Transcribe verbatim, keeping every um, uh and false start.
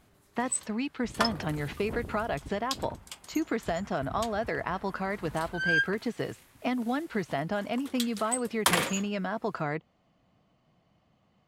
That's three percent on your favorite products at Apple, two percent on all other Apple Card with Apple Pay purchases, and one percent on anything you buy with your Titanium Apple Card